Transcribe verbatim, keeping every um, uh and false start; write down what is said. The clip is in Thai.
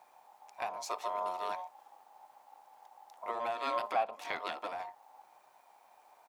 อ่านหนังสือพิมพ์วันนี้หรือยังรู้ไหมเรื่องมันกลายเป็นข่าวใหญ่ไปแล้ว